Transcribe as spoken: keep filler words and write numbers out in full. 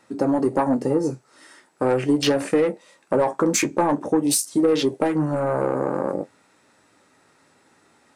notamment des parenthèses. Euh, je l'ai déjà fait. Alors comme je suis pas un pro du stylet, j'ai pas une... Euh...